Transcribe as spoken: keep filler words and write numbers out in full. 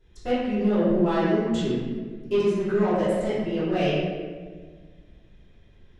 'Spect you know who I allude to. It is the girl that sent me away."